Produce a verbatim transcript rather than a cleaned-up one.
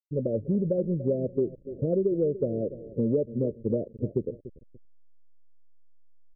about who the Vikings drafted, how did it work out, and what's next for that particular.